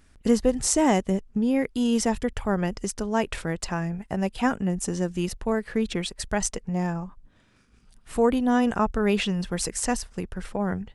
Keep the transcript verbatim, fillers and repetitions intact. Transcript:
It has been said that mere ease after torment is delight for a time, and the countenances of these poor creatures expressed it now. Forty-nine operations were successfully performed.